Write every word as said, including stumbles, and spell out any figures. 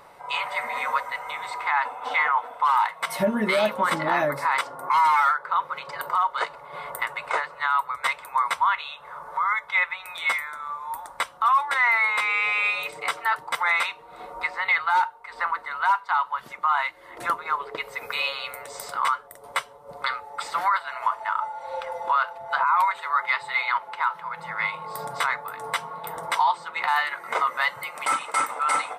interview with the newscast Channel five. Henry, they wanted to advertise our company to the public, and because now we're making more money, we're giving you a raise. Isn't that great? Because then your lap, because then with your laptop, once you buy it, you'll be able to get some games on and stores and whatnot. But the hours you work yesterday don't count towards your raise. Sorry, bud. Also, we added a vending machine to the building